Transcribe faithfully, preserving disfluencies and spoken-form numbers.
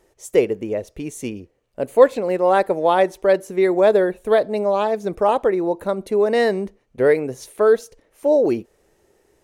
stated the S P C. Unfortunately, the lack of widespread severe weather threatening lives and property will come to an end during this first full week